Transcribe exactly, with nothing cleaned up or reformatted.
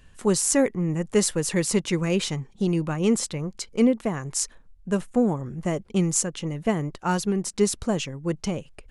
was certain that this was her situation. He knew by instinct, in advance, the form that, in such an event, Osmond's displeasure would take.